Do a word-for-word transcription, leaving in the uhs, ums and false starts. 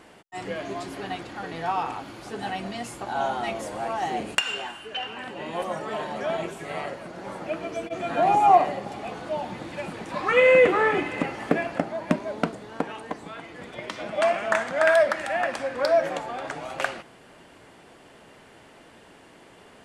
which is when I turn it off. So then I miss the whole oh, next play. Yeah. Oh, nice hit. Nice hit.